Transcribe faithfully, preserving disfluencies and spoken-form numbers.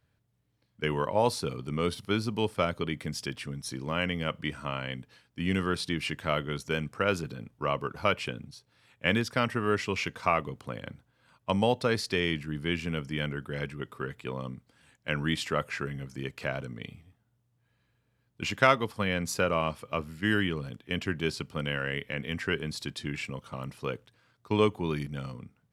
They were also the most visible faculty constituency lining up behind the University of Chicago's then president, Robert Hutchins, and his controversial Chicago Plan, a multi-stage revision of the undergraduate curriculum and restructuring of the academy. The Chicago Plan set off a virulent interdisciplinary and intra-institutional conflict, colloquially known